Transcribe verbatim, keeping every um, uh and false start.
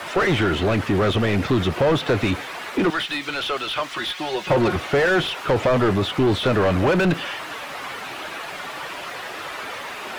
Frazier's lengthy resume includes a post at the University of Minnesota's Humphrey School of Public Affairs, co-founder of the school's Center on Women,